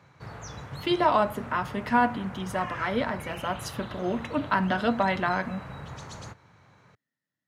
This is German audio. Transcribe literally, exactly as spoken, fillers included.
Vielerorts in Afrika dient dieser Brei als Ersatz für Brot und andere Beilagen.